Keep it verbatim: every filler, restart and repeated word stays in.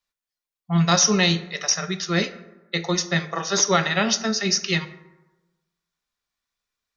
Ondasunei eta zerbitzuei ekoizpen prozesuan eransten zaizkie.